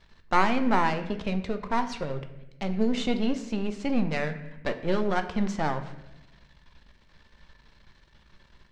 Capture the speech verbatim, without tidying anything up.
By and by he came to a crossroad, and who should he see sitting there but Ill Luck himself.